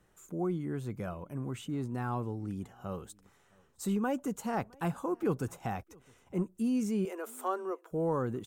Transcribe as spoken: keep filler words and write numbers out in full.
four years ago and where she is now the lead host. So you might detect, I hope you'll detect, an easy and a fun rapport that